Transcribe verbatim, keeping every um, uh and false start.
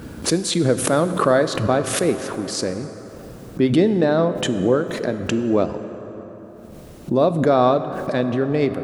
Since you have found Christ by faith, we say, begin now to work and do well. Love God and your neighbor